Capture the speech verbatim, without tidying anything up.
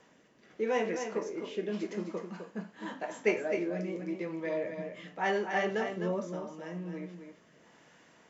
Even if it's cooked, it shouldn't be too cooked. Like steak, right? You want it medium rare. But I I love raw salmon with